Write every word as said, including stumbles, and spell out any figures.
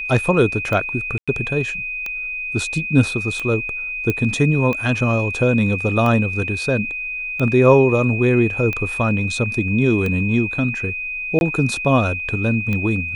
I followed the track with precipitation. The steepness of the slope, the continual agile turning of the line of the descent, and the old unwearied hope of finding something new in a new country, all conspired to lend me wings.